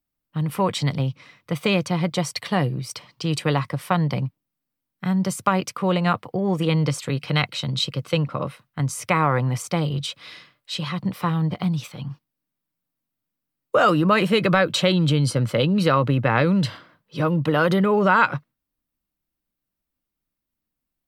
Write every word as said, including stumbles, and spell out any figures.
Unfortunately, the theatre had just closed due to a lack of funding, and despite calling up all the industry connections she could think of and scouring the stage, she hadn't found anything. "Well, you might think about changing some things, I'll be bound. Young blood and all that."